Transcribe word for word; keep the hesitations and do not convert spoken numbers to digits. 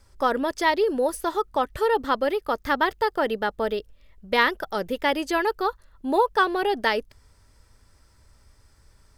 କର୍ମଚାରୀ ମୋ ସହ କଠୋର ଭାବରେ କଥାବାର୍ତ୍ତା କରିବା ପରେ, ବ୍ୟାଙ୍କ ଅଧିକାରୀ ଜଣକ ମୋ କାମର ଦାୟିତ୍ୱ